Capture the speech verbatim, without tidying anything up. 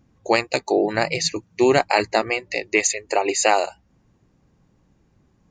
Cuenta con una estructura altamente descentralizada.